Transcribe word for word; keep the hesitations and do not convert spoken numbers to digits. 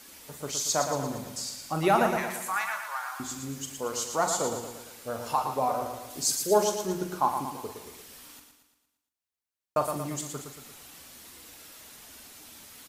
for several minutes. On the other hand, finer ground is used for espresso, where hot water is forced through the coffee quickly. It's often used for